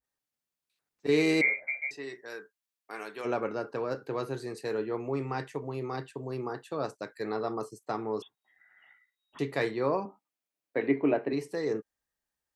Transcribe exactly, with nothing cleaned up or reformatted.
Sí, sí, eh, bueno, yo la verdad te voy a te voy a ser sincero, yo muy macho, muy macho, muy macho, hasta que nada más estamos chica y yo, película triste y en